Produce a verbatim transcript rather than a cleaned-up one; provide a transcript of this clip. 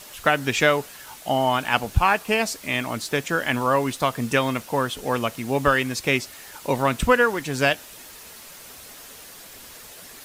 subscribe to the show on Apple Podcasts and on Stitcher. And we're always talking Dylan, of course, or Lucky Wilbury in this case, over on Twitter, which is at